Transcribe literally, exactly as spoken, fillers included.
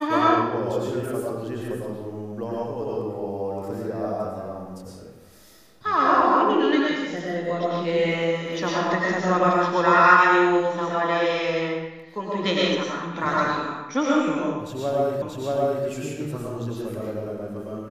Ah. Cioè, ho fatto così, ho fatto un blocco, dopo l'ho tagliata, non so. Ah, quindi non è che ci sarebbe qualche, diciamo, attestato particolare o chissà quale competenza in pratica, giusto? Se guardi, se guardi che ci fanno così, fai la